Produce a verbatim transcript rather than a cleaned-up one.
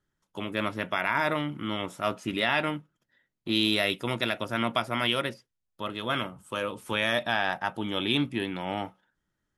como que nos separaron, nos auxiliaron y ahí como que la cosa no pasó a mayores, porque bueno, fue, fue a, a puño limpio y no.